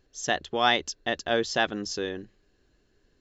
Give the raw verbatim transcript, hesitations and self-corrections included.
Set white at oh seven soon.